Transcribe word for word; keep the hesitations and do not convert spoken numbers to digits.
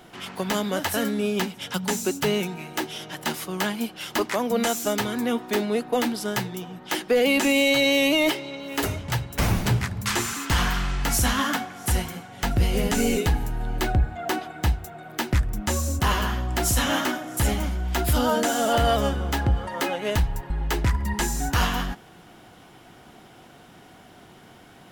Kwa mama thani akupe tenge atafurahi, kwa kwangu na thamani upimwi kwa mzani. Baby asante baby, asante for love, yeah.